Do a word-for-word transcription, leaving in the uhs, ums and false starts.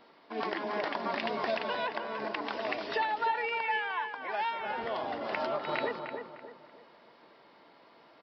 Ciao Maria!